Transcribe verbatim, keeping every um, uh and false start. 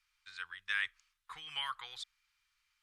every day. Cool Markles.